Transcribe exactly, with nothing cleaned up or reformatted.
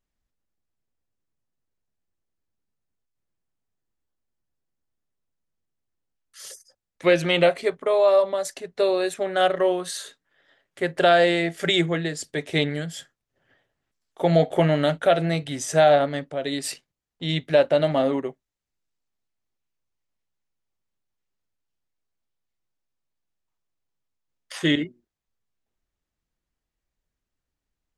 Pues mira que he probado más que todo es un arroz que trae frijoles pequeños, como con una carne guisada, me parece, y plátano maduro. Sí.